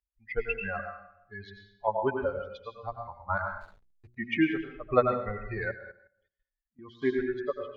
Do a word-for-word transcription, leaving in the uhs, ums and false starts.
can trip me up is on Windows, this doesn't happen on Mac. If you choose a, a blending mode here, you'll see that it's got this